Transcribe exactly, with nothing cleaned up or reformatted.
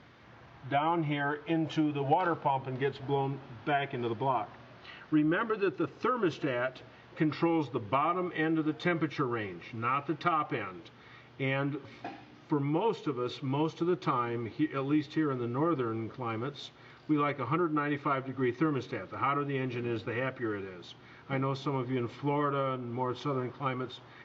down here into the water pump and gets blown back into the block. Remember that the thermostat controls the bottom end of the temperature range, not the top end. And for most of us, most of the time, at least here in the northern climates, we like a one hundred ninety-five degree thermostat. The hotter the engine is, the happier it is. I know some of you in Florida and more southern climates